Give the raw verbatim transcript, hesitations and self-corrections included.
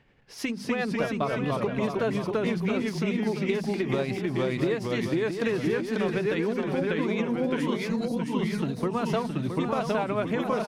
cinquenta papiloscopistas e vinte e cinco escrivães. Destes, trezentos e noventa e um concluíram o curso de formação e passaram a reforçar